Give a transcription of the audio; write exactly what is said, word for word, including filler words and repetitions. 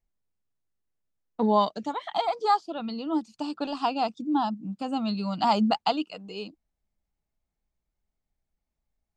هو طب إح ادّي عشرة مليون وهتفتحي كل حاجة أكيد ما بكذا مليون، هيتبقى لِك قد إيه؟